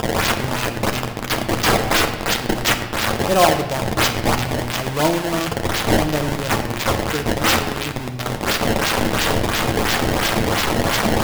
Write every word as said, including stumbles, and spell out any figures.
Hit all the balls. Alona, somebody